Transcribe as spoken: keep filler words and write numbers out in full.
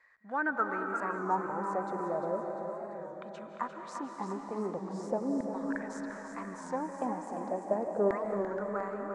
One of the ladies on Mumble said to the other, "Did you ever see anything look so modest and so innocent as that girl who rode away?"